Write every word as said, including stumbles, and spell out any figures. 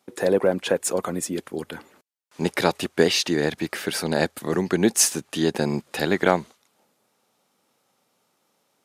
Telegram-Chats organisiert wurden. Nicht gerade die beste Werbung für so eine App. Warum benutzt ihr denn Telegram?